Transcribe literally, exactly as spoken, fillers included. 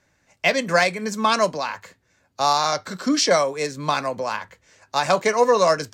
Ebon Dragon is mono black. Uh, Kakusho is mono black. Uh, Hellcat Overlord is